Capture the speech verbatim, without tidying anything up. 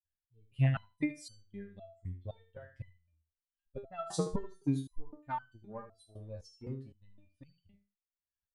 "You cannot think so, dear love," replied D'Artagnan. "But now suppose this poor Count de Wardes were less guilty than you think him.